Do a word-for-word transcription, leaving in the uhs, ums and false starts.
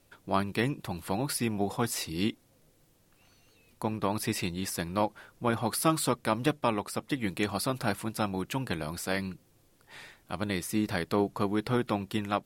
環境同房屋事務開始。工黨此前已承諾為學生削減一百六十億元嘅學生貸款債務中嘅兩成。阿賓尼斯提到佢會推動建立